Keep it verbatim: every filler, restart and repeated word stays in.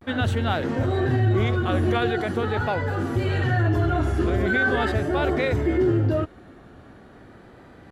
Nacional y alcalde cantón de Pauta. Nos dirigimos hacia el parque.